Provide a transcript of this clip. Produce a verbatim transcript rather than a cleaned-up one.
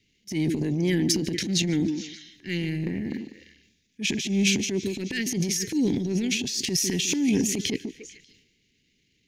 C'est pour devenir une sorte de transhumain. Euh, je ne crois pas à ces discours. En revanche, ce que ça change, c'est que